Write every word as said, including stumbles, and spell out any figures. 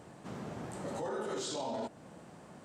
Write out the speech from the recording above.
According to Islam,